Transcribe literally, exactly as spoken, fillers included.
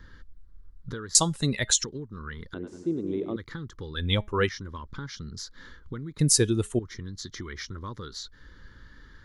There is something extraordinary and seemingly unaccountable in the operation of our passions when we consider the fortune and situation of others.